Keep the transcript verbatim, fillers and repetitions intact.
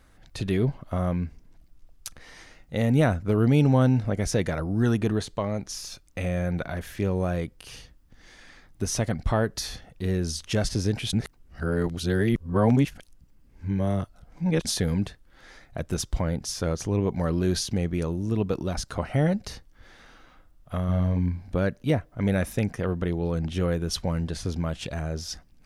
to do. Um, and yeah, the Remain one, like I said, got a really good response, and I feel like the second part is just as interesting. Her was very I get assumed at this point, so it's a little bit more loose, maybe a little bit less coherent. Um, but yeah, I mean, I think everybody will enjoy this one just as much as